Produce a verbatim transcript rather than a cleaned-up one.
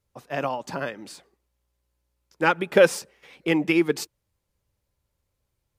at all times. Not because in David's